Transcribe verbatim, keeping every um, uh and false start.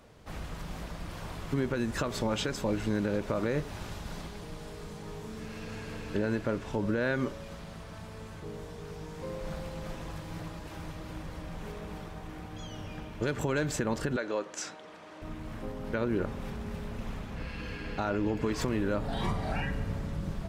Tous mes paniers de crabes sont H S, il faudra que je vienne les réparer. Et là n'est pas le problème. Le vrai problème c'est l'entrée de la grotte. Perdu là. Ah, le gros poisson il est là.